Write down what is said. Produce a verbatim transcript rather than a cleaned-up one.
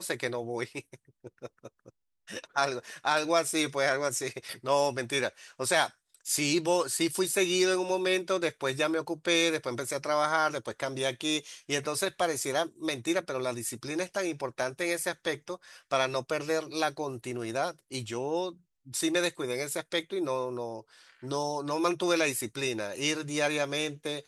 sé que no voy. Algo, algo así, pues algo así. No, mentira. O sea, sí, vo- sí fui seguido en un momento, después ya me ocupé, después empecé a trabajar, después cambié aquí y entonces pareciera mentira, pero la disciplina es tan importante en ese aspecto para no perder la continuidad y yo sí me descuidé en ese aspecto y no, no, no, no mantuve la disciplina. Ir diariamente